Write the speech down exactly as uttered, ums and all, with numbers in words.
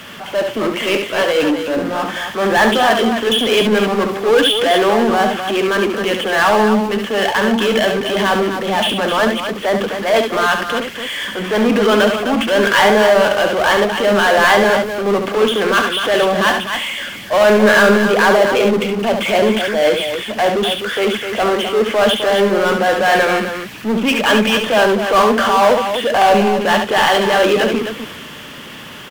selbst nur krebserregend sind. Monsanto hat inzwischen eben eine Monopolstellung, was genmanipulierte Nahrungsmittel angeht. Also die haben beherrschen über neunzig Prozent des Weltmarktes. Und es ist ja nie besonders gut, wenn eine, also eine Firma alleine monopolische Machtstellung hat. Und ähm, die arbeiten eben mit diesem Patentrecht. Also sprich, kann man sich so vorstellen, wenn man bei seinem Musikanbieter einen Song kauft, ähm, sagt er einem, ja, jeder